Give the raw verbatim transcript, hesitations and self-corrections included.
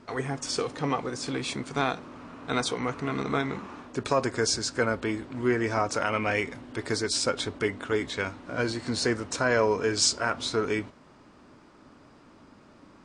We have to sort of come up with a solution for that, and that's what I'm working on at the moment. Diplodocus is going to be really hard to animate because it's such a big creature. As you can see, the tail is absolutely